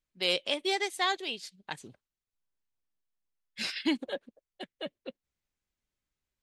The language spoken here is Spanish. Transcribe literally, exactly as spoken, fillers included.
De, es día de sándwich, así.